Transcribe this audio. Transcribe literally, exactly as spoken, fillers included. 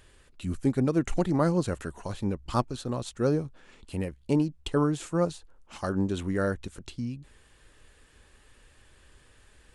Do you think another twenty miles after crossing the Pampas in Australia can have any terrors for us, hardened as we are to fatigue?